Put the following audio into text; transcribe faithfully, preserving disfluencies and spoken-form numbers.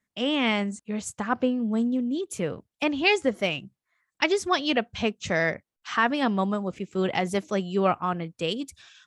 and you're stopping when you need to. And here's the thing. I just want you to picture having a moment with your food as if like you are on a date